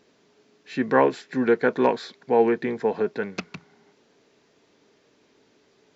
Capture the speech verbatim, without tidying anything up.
she browsed through the catalogues while waiting for her turn